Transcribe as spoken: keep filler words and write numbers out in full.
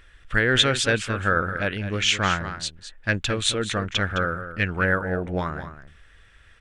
Prayers are said for her at English shrines, and toasts are drunk to her in rare old wine.